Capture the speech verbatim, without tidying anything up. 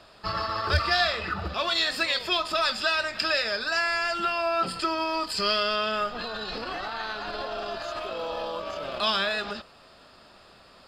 Okay, I want you to sing it four times, loud and clear. Landlord's daughter. Landlord's daughter. I'm